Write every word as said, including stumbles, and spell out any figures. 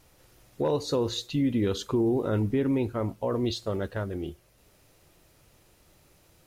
Walsall Studio School and Birmingham Ormiston Academy.